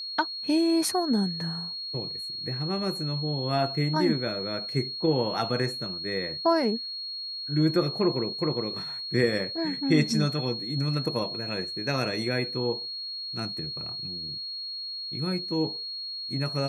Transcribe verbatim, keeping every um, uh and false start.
あ、へえ、そうなんだ。そうです。で、浜松の方は天はい。竜川が結構暴れてたので、はい。ルートがコロコロコロコロ変わって、うん、うん、平地うん。のとこ、いろんなとこが流れてて、だから意外と、なんていうのかな、うん、意外と田舎だ